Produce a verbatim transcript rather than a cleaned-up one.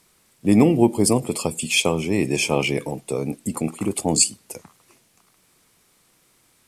Les nombres représentent le trafic chargé et déchargé en tonnes, y compris le transit.